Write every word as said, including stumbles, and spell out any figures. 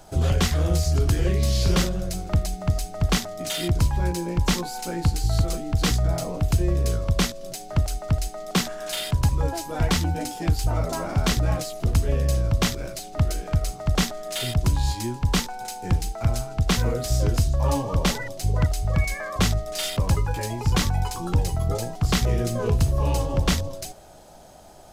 Like constellation, you see this planet ain't so spacious to show you just how it feels. Looks like you been kissed by a ride, that's for real, that's for real. It was you and I versus all. Stargazing, long walks in the fall.